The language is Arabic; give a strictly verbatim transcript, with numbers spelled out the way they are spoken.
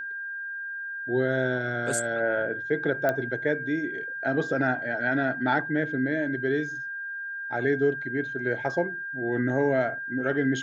بس والفكره بتاعت الباكات دي، انا بص انا يعني انا معاك مية في المية ان بيريز عليه دور كبير في اللي حصل، وان هو راجل مش